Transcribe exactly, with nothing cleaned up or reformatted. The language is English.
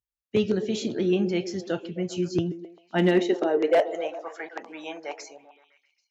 Beagle efficiently indexes documents using iNotify without the need for frequent re-indexing.